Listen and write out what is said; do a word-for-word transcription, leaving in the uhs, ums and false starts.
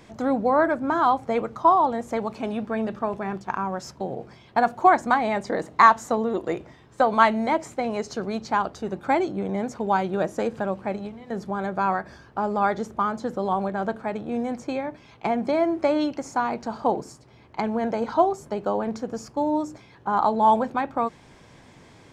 Through word of mouth, they would call and say, well, can you bring the program to our school? And of course, my answer is absolutely. So my next thing is to reach out to the credit unions. Hawaii U S A Federal Credit Union is one of our uh, largest sponsors, along with other credit unions here. And then they decide to host. And when they host, they go into the schools uh, along with my program.